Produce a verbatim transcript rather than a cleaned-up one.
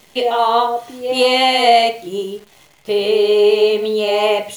a pieki, Ty mnie